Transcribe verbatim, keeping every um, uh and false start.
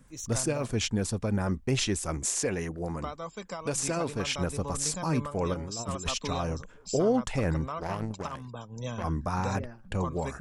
The selfishness of an ambitious and silly woman, the selfishness of a spiteful and loveless child, all tend one way, from bad to worse.